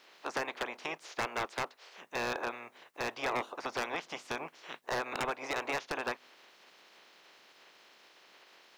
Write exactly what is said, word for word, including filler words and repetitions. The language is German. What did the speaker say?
seine Qualitätsstandards hat, äh, äh, die ja auch sozusagen richtig sind, ähm, aber die sie an der Stelle dann